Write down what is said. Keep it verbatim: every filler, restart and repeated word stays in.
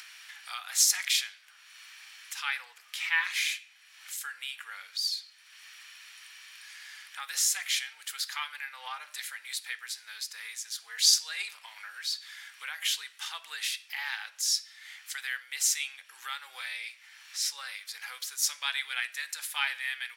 uh, a section titled Cash for Negroes. Now this section, which was common in a lot of different newspapers in those days, is where slave owners would actually publish ads for their missing runaway slaves in hopes that somebody would identify them and